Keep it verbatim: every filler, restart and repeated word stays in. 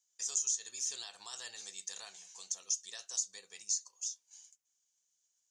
Empezó su servicio en la Armada en el Mediterráneo contra los piratas berberiscos.